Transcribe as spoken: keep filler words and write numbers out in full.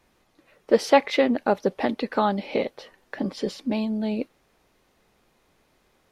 The section of the Pentagon Hit consists mainly